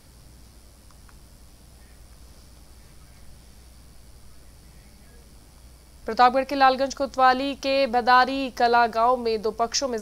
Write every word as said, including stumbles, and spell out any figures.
प्रतापगढ़ के लालगंज कोतवाली के बदारी कला गांव में दो पक्षों में